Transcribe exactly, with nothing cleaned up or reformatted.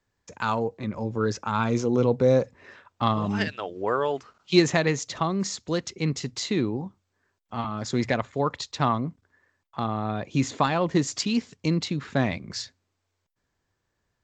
out and over his eyes a little bit. Um, what in the world? He has had his tongue split into two. Uh, so he's got a forked tongue. Uh, he's filed his teeth into fangs.